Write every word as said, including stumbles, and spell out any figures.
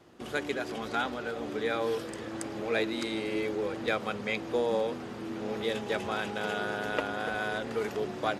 Kita sama-sama dengan beliau mulai di zaman Menko, kemudian zaman uh, dua ribu empat